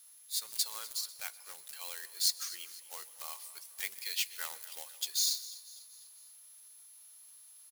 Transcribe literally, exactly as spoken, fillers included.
Sometimes the background color is cream or buff with pinkish brown blotches.